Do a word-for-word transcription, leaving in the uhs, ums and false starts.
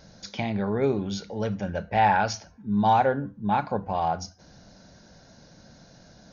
Kangaroos lived in the past. Modern macropods